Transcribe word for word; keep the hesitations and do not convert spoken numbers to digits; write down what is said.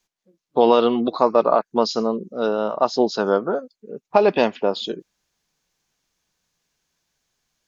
Doların bu kadar artmasının e, asıl sebebi e, talep enflasyonu.